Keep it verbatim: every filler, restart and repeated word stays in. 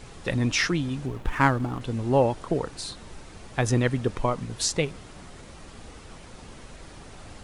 and intrigue were paramount in the law courts, as in every department of state.